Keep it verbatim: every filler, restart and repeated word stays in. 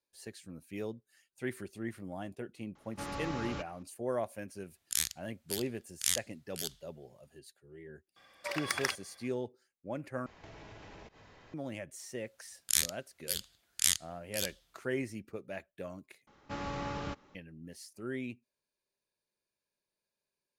six from the field, three for three from the line, thirteen points, ten rebounds, four offensive. I think, believe it's his second double-double of his career. Two assists, a steal, one turn. He only had six, so that's good. Uh, he had a crazy putback dunk and a missed three.